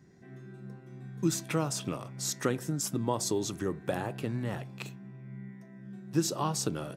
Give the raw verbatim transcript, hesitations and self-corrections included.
Ustrasana strengthens the muscles of your back and neck. This asana